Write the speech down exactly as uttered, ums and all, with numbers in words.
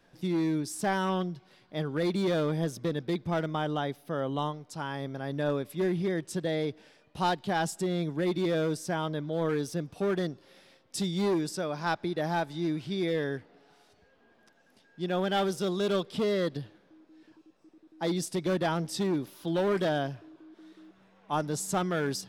You, sound and radio has been a big part of my life for a long time, and I know if you're here today, podcasting, radio, sound, and more is important to you, so happy to have you here. You know, when I was a little kid, I used to go down to Florida on the summers